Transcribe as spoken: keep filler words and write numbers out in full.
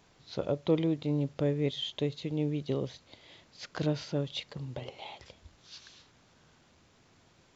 А то люди не поверят, что я сегодня виделась с красавчиком, блядь.